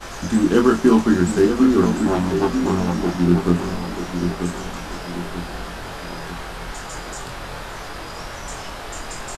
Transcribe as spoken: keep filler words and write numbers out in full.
Do you ever feel for your safety or